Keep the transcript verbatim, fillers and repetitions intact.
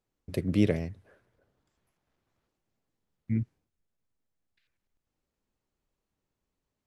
انت كبيرة يعني. مم.